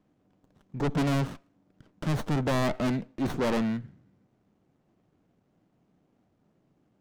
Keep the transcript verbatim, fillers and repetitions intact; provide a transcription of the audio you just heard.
Gopinath, Kasturba and Iswaran.